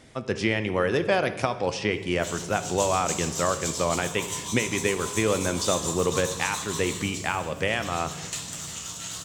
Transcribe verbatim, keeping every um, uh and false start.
month of January, they've had a couple shaky efforts. That blowout against Arkansas, and I think maybe they were feeling themselves a little bit after they beat Alabama.